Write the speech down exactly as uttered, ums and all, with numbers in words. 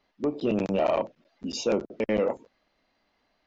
Looking up, he saw a pair of